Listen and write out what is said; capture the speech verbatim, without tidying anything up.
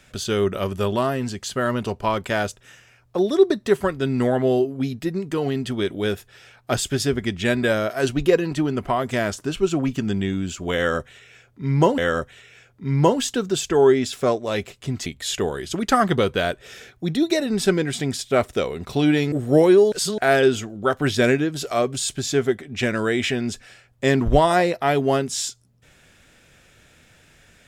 episode of the Lines Experimental Podcast. A little bit different than normal. We didn't go into it with a specific agenda. As we get into in the podcast, this was a week in the news where most, where most of the stories felt like Kentucky stories. So we talk about that. We do get into some interesting stuff, though, including royals as representatives of specific generations and why I once